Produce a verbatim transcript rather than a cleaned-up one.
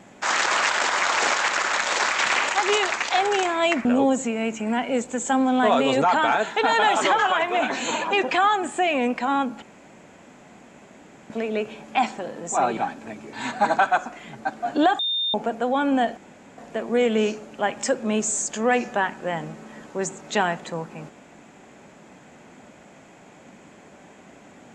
Have you any idea no. nauseating that is to someone like well, me who can't... Bad. No, no, someone like me who can't sing and can't... completely effortlessly. Well, kind, thank you. Love, but the one that that really like took me straight back then was Jive Talking.